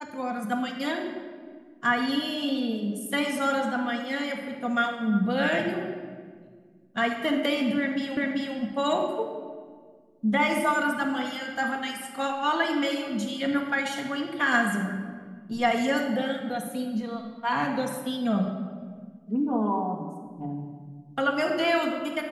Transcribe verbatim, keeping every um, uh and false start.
quatro horas da manhã, aí seis horas da manhã eu fui tomar um banho, aí tentei dormir, dormir um pouco, dez horas da manhã eu estava na escola e meio-dia meu pai chegou em casa, e aí andando assim, de lado assim, ó, nossa, falou, meu Deus, o que que